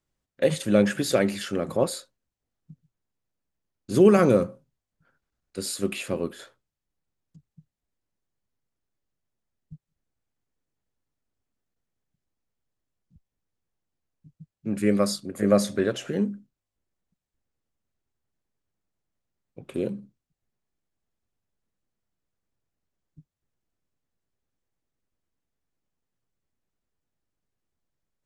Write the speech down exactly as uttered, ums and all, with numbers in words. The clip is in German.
Echt? Wie lange spielst du eigentlich schon Lacrosse? So lange? Das ist wirklich verrückt. Mit wem was, mit wem warst du Billard spielen? Okay.